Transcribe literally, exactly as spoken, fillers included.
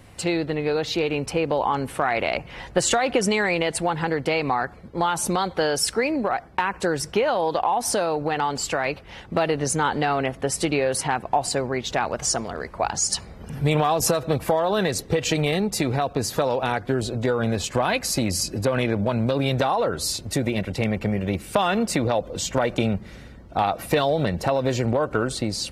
to the negotiating table on Friday. The strike is nearing its one hundred day mark. Last month, the Screen Actors Guild also went on strike, but it is not known if the studios have also reached out with a similar request. Meanwhile, Seth MacFarlane is pitching in to help his fellow actors during the strikes. He's donated one million dollars to the Entertainment Community Fund to help striking uh, film and television workers. He's